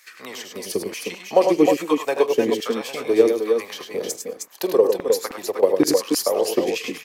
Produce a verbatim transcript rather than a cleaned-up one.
mniejszych miejscowości możliwość wygodnego przemieszczania się i dojazdu do większych miast. W tym roku bez takiej dopłaty skorzystało sto dziesięć